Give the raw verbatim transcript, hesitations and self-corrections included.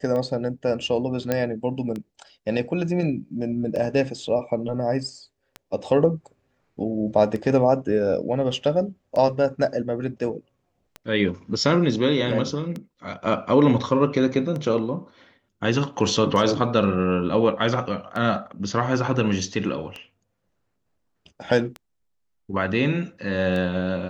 كده مثلا ان انت ان شاء الله باذن الله يعني برضو من يعني كل دي من من من اهدافي الصراحه ان انا عايز اتخرج، وبعد كده بعد وانا بشتغل اقعد بقى اتنقل ما بين الدول. ايوه، بس انا بالنسبه لي يعني يعني مثلا أ- أ- اول لما اتخرج كده كده ان شاء الله عايز اخد كورسات، ان وعايز شاء الله. احضر الاول، عايز أ... انا بصراحه عايز احضر ماجستير الاول. حلو. وبعدين